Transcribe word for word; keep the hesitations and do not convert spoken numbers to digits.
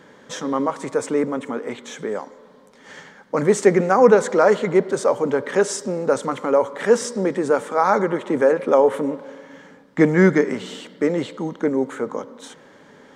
Man macht sich das Leben manchmal echt schwer. Und wisst ihr, genau das Gleiche gibt es auch unter Christen, dass manchmal auch Christen mit dieser Frage durch die Welt laufen: Genüge ich? Bin ich gut genug für Gott?